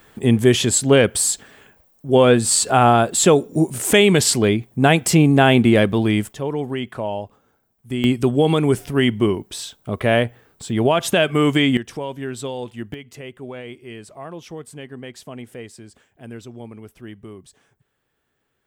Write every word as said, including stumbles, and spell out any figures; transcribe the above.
in Vicious Lips was, uh, so famously, nineteen ninety, I believe, Total Recall, the, the woman with three boobs, okay? So you watch that movie, you're twelve years old, your big takeaway is Arnold Schwarzenegger makes funny faces, and there's a woman with three boobs.